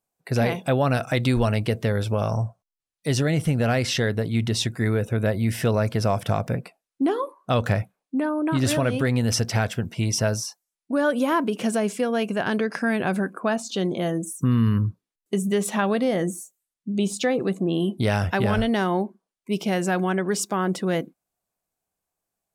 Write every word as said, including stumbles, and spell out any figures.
because okay. I, I want to, I do want to get there as well. Is there anything that I shared that you disagree with or that you feel like is off topic? No. Okay. No, not really. You just really. want to bring in this attachment piece as... Well, yeah, because I feel like the undercurrent of her question is, mm. is this how it is? Be straight with me. Yeah. I yeah. want to know because I want to respond to it